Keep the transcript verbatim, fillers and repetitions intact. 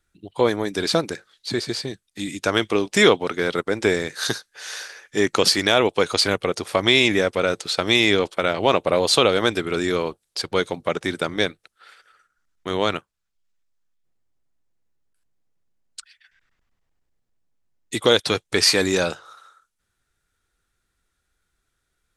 Un hobby muy interesante. Sí, sí, sí. Y, y también productivo, porque de repente eh, cocinar, vos podés cocinar para tu familia, para tus amigos, para, bueno, para vos solo, obviamente, pero digo, se puede compartir también. Muy bueno. ¿Y cuál es tu especialidad?